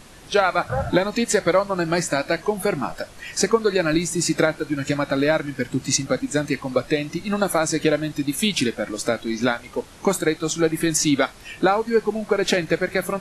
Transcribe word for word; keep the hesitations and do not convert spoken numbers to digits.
Java. La notizia però non è mai stata confermata. Secondo gli analisti si tratta di una chiamata alle armi per tutti i simpatizzanti e combattenti in una fase chiaramente difficile per lo Stato islamico, costretto sulla difensiva. L'audio è comunque recente perché affronta